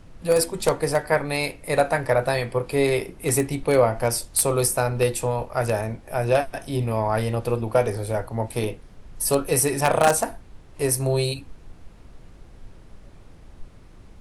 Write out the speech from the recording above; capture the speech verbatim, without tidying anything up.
Yo he escuchado que esa carne era tan cara también porque ese tipo de vacas solo están de hecho allá, en, allá y no hay en otros lugares. O sea, como que sol- ese- esa raza es muy...